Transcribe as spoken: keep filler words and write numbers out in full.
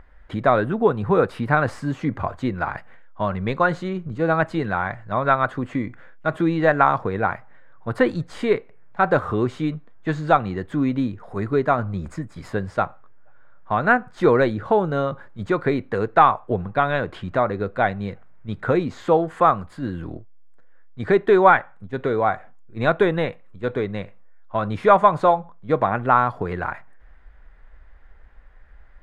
提到的，如果你会有其他的思绪跑进来，哦，你没关系，你就让它进来，然后让它出去，那注意力再拉回来。哦，这一切它的核心就是让你的注意力回归到你自己身上。好，那久了以后呢，你就可以得到我们刚刚有提到的一个概念，你可以收放自如，你可以对外你就对外，你要对内你就对内。好，你需要放松，你就把它拉回来。